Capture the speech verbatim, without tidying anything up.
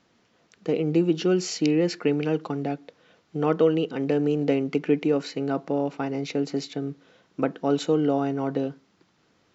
The individual's serious criminal conduct not only undermined the integrity of Singapore's financial system but also law and order.